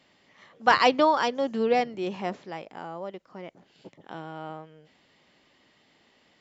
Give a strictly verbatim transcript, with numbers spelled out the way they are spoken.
but I know I know durian they have like uh what do you call that um